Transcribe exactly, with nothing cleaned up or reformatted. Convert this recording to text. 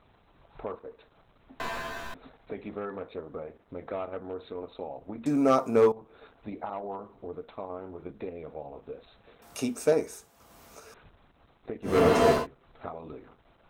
Perfect. Thank you very much, everybody. May God have mercy on us all. We do not know the hour or the time or the day of all of this. Keep faith. Thank you very much. Hallelujah.